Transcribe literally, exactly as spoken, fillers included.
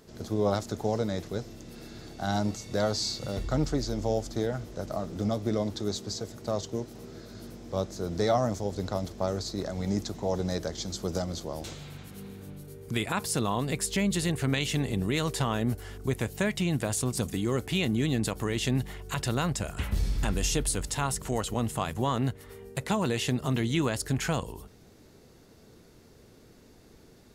that we will have to coordinate with. And there's uh, countries involved here that are, do not belong to a specific task group, but uh, they are involved in counter-piracy, and we need to coordinate actions with them as well. The Absalon exchanges information in real time with the thirteen vessels of the European Union's operation Atalanta and the ships of Task Force one fifty-one, a coalition under U S control.